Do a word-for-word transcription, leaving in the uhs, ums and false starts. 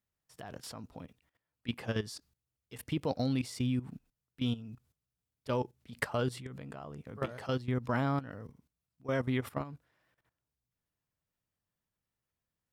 that at some point, because if people only see you being dope because you're Bengali or right. because you're brown or wherever you're from,